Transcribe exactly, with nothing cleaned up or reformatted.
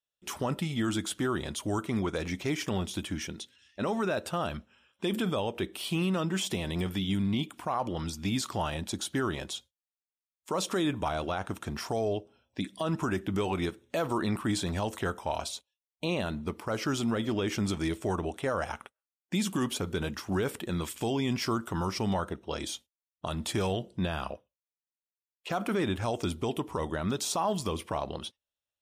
twenty years experience working with educational institutions, and over that time, they've developed a keen understanding of the unique problems these clients experience. Frustrated by a lack of control, the unpredictability of ever-increasing healthcare costs, and the pressures and regulations of the Affordable Care Act, these groups have been adrift in the fully insured commercial marketplace until now. Captivated Health has built a program that solves those problems.